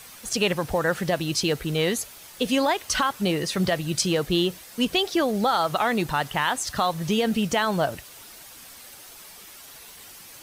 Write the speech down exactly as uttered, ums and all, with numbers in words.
investigative reporter for W T O P News. If you like top news from W T O P, we think you'll love our new podcast called the D M V Download.